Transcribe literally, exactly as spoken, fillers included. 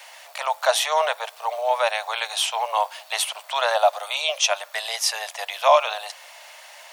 che l'occasione per promuovere quelle che sono le strutture della provincia, le bellezze del territorio, delle